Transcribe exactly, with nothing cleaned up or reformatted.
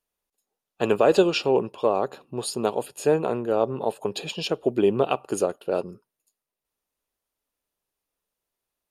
Eine weitere Show in Prag musste nach offiziellen Angaben aufgrund technischer Probleme abgesagt werden.